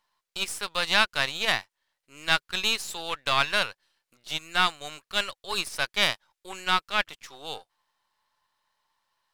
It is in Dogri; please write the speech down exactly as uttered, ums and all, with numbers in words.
इस बजह करियै नकली सौ डॉलर जिन्ना मुमकन होई सकै उन्ना घट्ट छुहो।